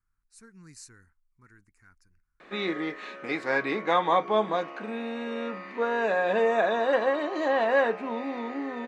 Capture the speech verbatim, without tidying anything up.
Certainly, sir, muttered the captain.